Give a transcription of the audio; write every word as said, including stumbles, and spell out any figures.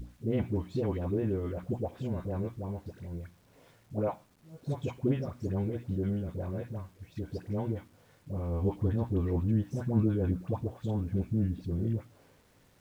mais on peut aussi regarder le, la proportion d'Internet parlant cette langue. Alors, sans surprise, c'est l'anglais qui domine Internet, hein, puisque cette langue euh, représente aujourd'hui cinquante-deux virgule trois pour cent du contenu disponible,